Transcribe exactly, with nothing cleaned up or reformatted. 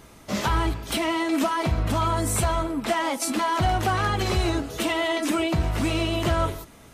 I can't write one song that's not about you. Can't read, read